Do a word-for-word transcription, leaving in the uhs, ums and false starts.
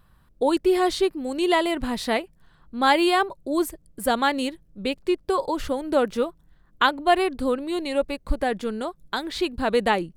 ঐতিহাসিক মুনি লালের ভাষায়, 'মারিয়াম উজ জামানির ব্যক্তিত্ব ও সৌন্দর্য আকবরের ধর্মীয় নিরপেক্ষতার জন্য আংশিকভাবে দায়ী।'